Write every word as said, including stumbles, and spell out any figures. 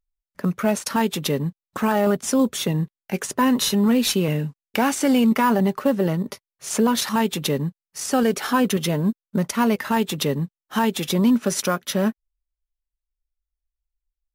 compressed hydrogen, cryoadsorption, expansion ratio, gasoline gallon equivalent, slush hydrogen, solid hydrogen, metallic hydrogen, hydrogen infrastructure.